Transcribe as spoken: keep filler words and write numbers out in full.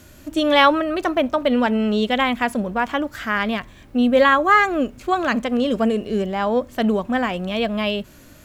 จริงแล้วมันไม่จำเป็นต้องเป็นวันนี้ก็ได้นะคะสมมติว่าถ้าลูกค้าเนี่ยมีเวลาว่างช่วงหลังจากนี้หรือวันอื่นๆแล้วสะดวกเมื่อไหร่เงี้ยยังไง